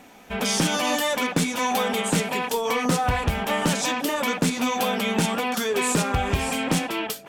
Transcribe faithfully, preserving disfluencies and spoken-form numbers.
I shouldn't ever be the one you're taking for a ride, and I should never be the one you wanna criticize.